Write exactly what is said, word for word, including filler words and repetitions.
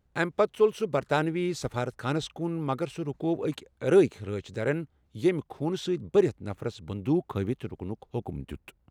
اَمہِ پتہٕ ژوٚل سُہ برطانوی سفارت خانس کُن، مگر سُہ رُکوو أکۍ عراقی رٲچھ دٔرن، ییٚمۍ خوٗنہٕ سۭتۍ بٔرِتھ نفرس بندوق ہٲوِتھ رُکنُک حُکم دِیُت۔